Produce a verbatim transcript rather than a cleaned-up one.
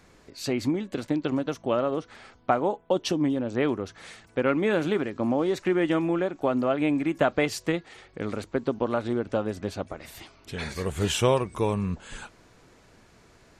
seis mil trescientos metros cuadrados, pagó ocho millones de euros. Pero el miedo es libre. Como hoy escribe John Muller, cuando alguien grita peste, el respeto por las libertades desaparece. Sí, el profesor con